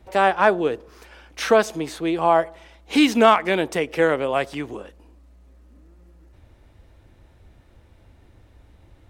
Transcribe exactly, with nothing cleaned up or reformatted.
I, I would. Trust me, sweetheart, he's not going to take care of it like you would.